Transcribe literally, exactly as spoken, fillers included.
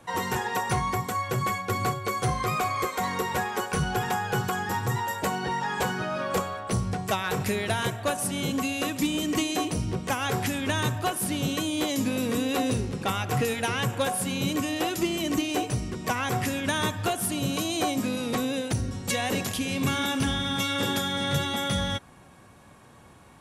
काखड़ा को सींग बिंदी काखड़ा को सींग काखड़ा को सींग बिंदी काखड़ा को सींग चरखी माना